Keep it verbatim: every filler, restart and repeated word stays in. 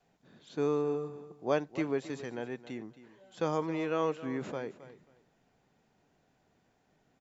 So one team versus another team. So how many rounds will you fight?